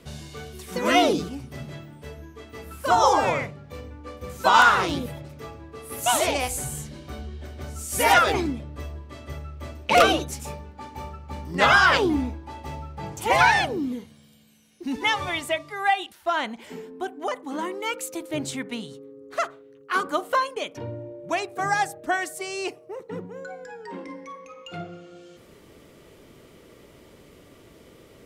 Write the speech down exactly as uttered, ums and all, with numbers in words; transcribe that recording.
three, four, five, six, seven, eight, nine, ten. Numbers are great fun, but what will our next adventure be? Ha! I'll go find it. Wait for us, Percy.